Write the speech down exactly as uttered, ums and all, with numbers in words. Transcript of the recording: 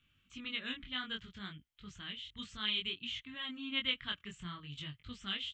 timini ön planda tutan TUSAŞ, bu sayede iş güvenliğine de katkı sağlayacak. TUSAŞ,